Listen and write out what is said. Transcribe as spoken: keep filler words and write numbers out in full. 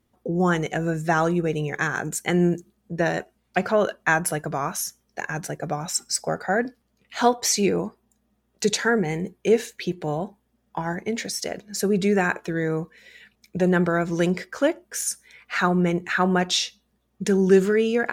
one of evaluating your ads. And the, I call it ads like a boss, the ads like a boss scorecard helps you determine if people are interested. So we do that through the number of link clicks, how many, how much delivery your